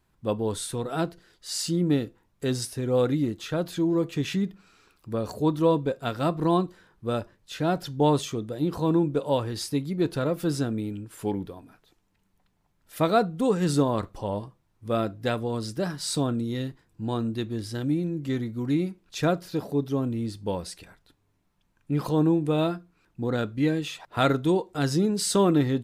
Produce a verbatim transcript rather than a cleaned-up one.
و با سرعت سیم اضطراری چتر او را کشید و خود را به عقب راند و چتر باز شد و این خانم به آهستگی به طرف زمین فرود آمد. فقط دو هزار پا و دوازده ثانیه مانده به زمین گریگوری چتر خود را نیز باز کرد. این خانم و مربیش هر دو از این سانحه